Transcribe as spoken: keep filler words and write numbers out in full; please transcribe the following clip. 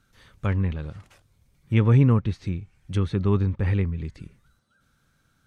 پڑھنے لگا۔ یہ وہی نوٹس تھی جو اسے دو دن پہلے ملی تھی۔